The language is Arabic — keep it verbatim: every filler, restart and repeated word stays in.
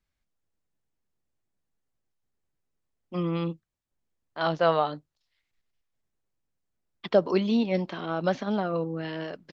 امم. اه طبعا. طب قولي انت، مثلا لو